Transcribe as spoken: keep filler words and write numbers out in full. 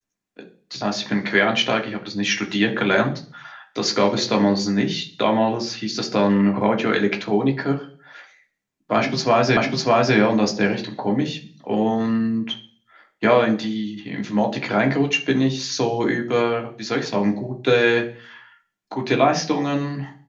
Das heißt, ich bin Quereinsteiger, ich habe das nicht studiert gelernt. Das gab es damals nicht. Damals hieß das dann Radioelektroniker. Beispielsweise, beispielsweise, ja, und aus der Richtung komme ich. Und ja, in die Informatik reingerutscht bin ich so über, wie soll ich sagen, gute, gute Leistungen,